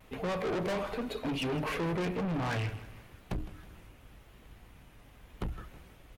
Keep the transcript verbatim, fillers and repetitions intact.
Februar beobachtet und Jungvögel im Mai.